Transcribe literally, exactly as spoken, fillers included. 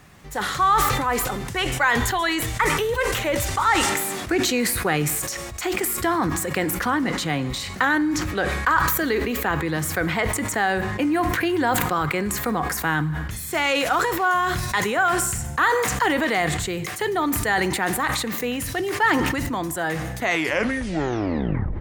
To half price on big brand toys and even kids' bikes. Reduce waste. Take a stance against climate change. And look absolutely fabulous from head to toe in your pre-loved bargains from Oxfam. Say au revoir, adios, and arrivederci to non-sterling transaction fees when you bank with Monzo. Pay anywhere.